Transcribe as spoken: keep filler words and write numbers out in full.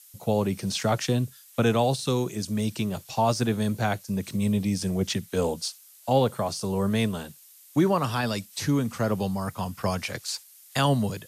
quality construction, but it also is making a positive impact in the communities in which it builds, all across the Lower Mainland. We want to highlight two incredible Marcom projects. Elmwood,